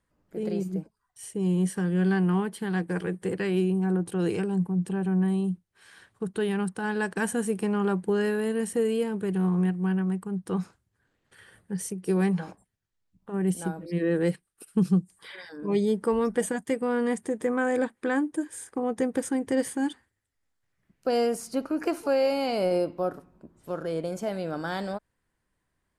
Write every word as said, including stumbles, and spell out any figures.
Qué triste. Sí, sí, salió en la noche a la carretera y al otro día la encontraron ahí. Justo yo no estaba en la casa, así que no la pude ver ese día, pero mi hermana me contó. Así que bueno, No, pobrecita no. mi bebé. Mm. Oye, ¿y ¿cómo empezaste con este tema de las plantas? ¿Cómo te empezó a interesar? Pues yo creo que fue por, por herencia de mi mamá, ¿no?